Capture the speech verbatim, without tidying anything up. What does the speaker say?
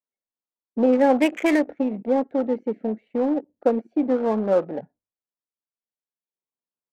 Mais un décret le prive bientôt de ses fonctions, comme ci-devant nobles.